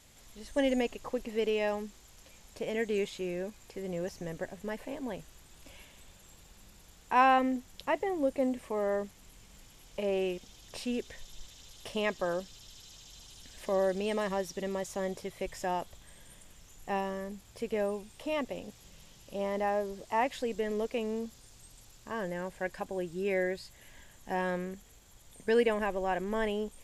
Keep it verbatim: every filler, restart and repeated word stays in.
Just wanted to make a quick video to introduce you to the newest member of my family. Um, I've been looking for a cheap camper for me and my husband and my son to fix up uh, to go camping. And I've actually been looking, I don't know, for a couple of years. Um, really don't have a lot of money,